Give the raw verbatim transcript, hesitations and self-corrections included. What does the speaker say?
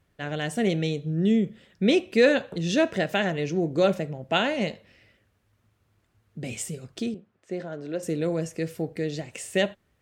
la relation est maintenue, mais que je préfère aller jouer au golf avec mon père, ben c'est OK. Tu sais, rendu là, c'est là où est-ce qu'il faut que j'accepte